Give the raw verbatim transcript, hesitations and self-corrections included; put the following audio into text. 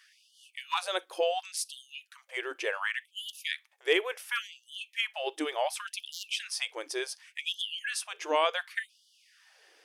using a cold and steamy computer-generated graphic. They would film people doing all sorts of action sequences, and the artists would draw their characters.